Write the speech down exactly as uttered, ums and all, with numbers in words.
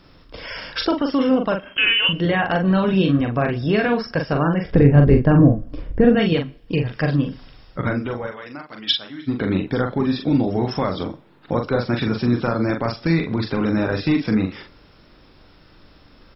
што паслужыла для аднаўлення бар'ераў, скасаваных тры гады таму. Перадае Ігор Карней. Гандлёвая вайна паміж саюзнікамі пераходзіць у новую фазу. У адказ на фітасанітарныя пасты, выстаўленыя расейцамі,